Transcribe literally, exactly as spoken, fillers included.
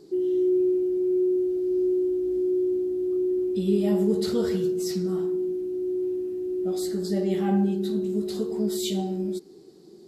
Et à votre rythme, lorsque vous avez ramené toute votre conscience